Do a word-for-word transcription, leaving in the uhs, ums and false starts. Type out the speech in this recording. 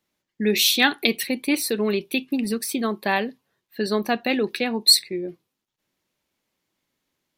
Le chien est traité selon les techniques occidentales, faisant appel au clair-obscur.